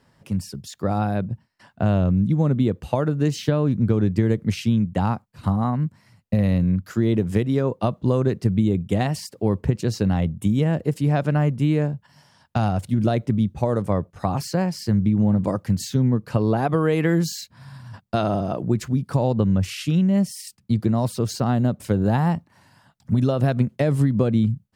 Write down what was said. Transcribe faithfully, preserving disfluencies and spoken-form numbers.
and subscribe. Um, you want to be a part of this show, you can go to deer deck machine dot com and create a video, upload it to be a guest, or pitch us an idea if you have an idea. Uh, if you'd like to be part of our process and be one of our consumer collaborators, uh, which we call the machinist, you can also sign up for that. We love having everybody